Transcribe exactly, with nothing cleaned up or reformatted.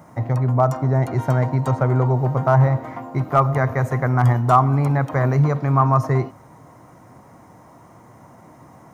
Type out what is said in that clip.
क्योंकि बात की जाए इस समय की तो सभी लोगों को पता है कि कब क्या कैसे करना है। दामिनी ने पहले ही अपने मामा से